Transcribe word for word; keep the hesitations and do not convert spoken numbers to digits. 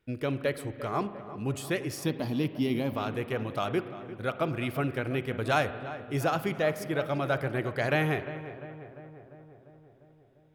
Income tax حکام مجھ سے اس سے پہلے کیے گئے وعدے کے مطابق رقم ری فنڈ کرنے کے بجائے اضافی ٹیکس کی رقم ادا کرنے کو کہہ رہے ہیں۔